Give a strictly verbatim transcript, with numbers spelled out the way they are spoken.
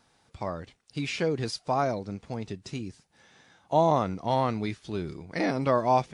part. He showed his filed and pointed teeth. On, on we flew, and our off